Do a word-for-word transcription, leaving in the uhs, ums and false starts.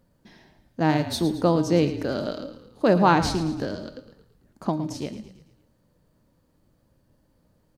来组构这个绘画性的空间。